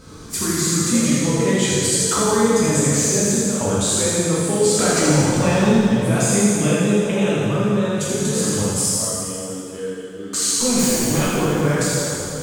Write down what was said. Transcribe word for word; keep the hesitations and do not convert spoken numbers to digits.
Three strategic locations, Corient has extensive knowledge spanning the full spectrum of planning, investing, lending, and money management disciplines. Exclusive network of experts.